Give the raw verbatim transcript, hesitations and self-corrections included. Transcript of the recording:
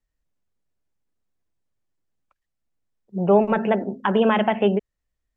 दो मतलब अभी हमारे पास एक भी